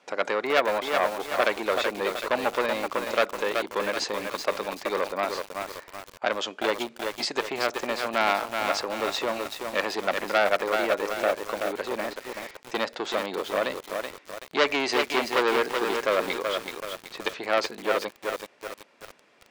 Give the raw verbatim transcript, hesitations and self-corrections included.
Esta categoría vamos a buscar aquí la opción de cómo pueden encontrarte y ponerse en contacto contigo los demás. Haremos un clic aquí y aquí, si te fijas, tienes una, una segunda opción, es decir, la primera categoría de estas configuraciones, tienes tus amigos, ¿vale? Y aquí dice quién puede ver tu lista de amigos. Si te fijas, yo lo tengo.